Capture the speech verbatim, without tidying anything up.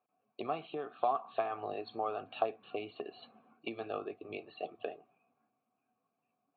You might hear font families more than typefaces, even though they can mean the same thing.